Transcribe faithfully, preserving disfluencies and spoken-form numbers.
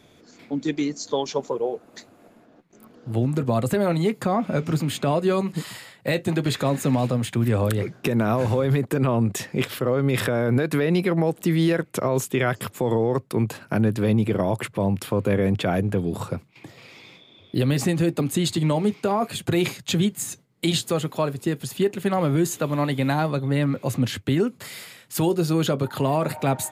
Und ich bin jetzt hier schon vor Ort. Wunderbar, das haben wir noch nie gehabt, jemand aus dem Stadion. Ethan, du bist ganz normal da im Studio. Hoi. Genau, hoi miteinander. Ich freue mich äh, nicht weniger motiviert als direkt vor Ort und auch nicht weniger angespannt von dieser entscheidenden Woche. Ja, wir sind heute am Dienstagnachmittag, sprich die Schweiz ist zwar schon qualifiziert für das Viertelfinale, wir wissen aber noch nicht genau, wegen wem was man spielt. So oder so ist aber klar, ich glaube,